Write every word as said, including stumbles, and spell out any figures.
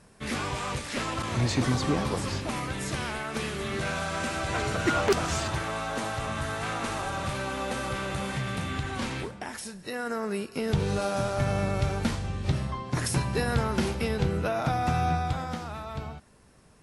Necesitas aguas. Accidentally in love. Accidentally in love.